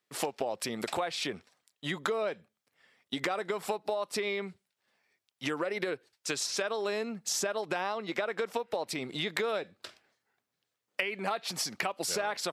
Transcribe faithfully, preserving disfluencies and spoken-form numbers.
football team. The question, you good? You got a good football team? You're ready to, to settle in, settle down? You got a good football team. You good? Aiden Hutchinson, couple yeah. sacks.